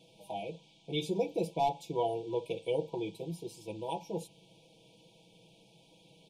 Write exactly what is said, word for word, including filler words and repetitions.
And if you link this back to our look at air pollutants, this is a natural